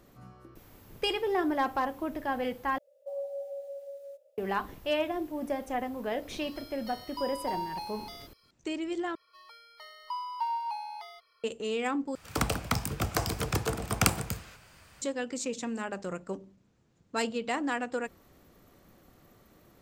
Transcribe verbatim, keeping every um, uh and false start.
തിരുവില്ലാമല പറക്കോട്ടുകാവിൽ ഏഴാം പൂജ ചടങ്ങുകൾ ക്ഷേത്രത്തിൽ ഭക്തി പുരസ്സരം നടക്കും. തിരുവില്ലാമല ഏഴാം പൂജകൾക്ക് ശേഷം നട തുറക്കും. വൈകിട്ട് നട തുറ